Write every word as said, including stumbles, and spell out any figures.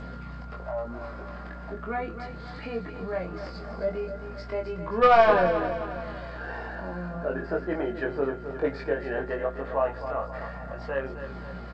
The Great Pig Race. Ready, steady, grow. Um, and it's this image of sort of pigs get, you know, getting off the flying start. And so